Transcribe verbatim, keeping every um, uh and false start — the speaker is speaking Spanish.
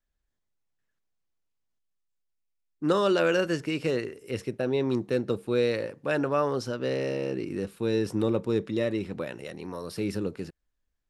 No, la verdad es que dije, es que también mi intento fue, bueno, vamos a ver, y después no la pude pillar y dije, bueno, ya ni modo, se hizo lo que se